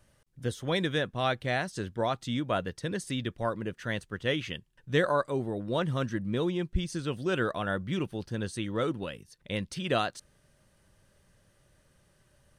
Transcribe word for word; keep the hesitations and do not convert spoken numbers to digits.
The Swain Event Podcast is brought to you by the Tennessee Department of Transportation. There are over one hundred million pieces of litter on our beautiful Tennessee roadways, and T DOT's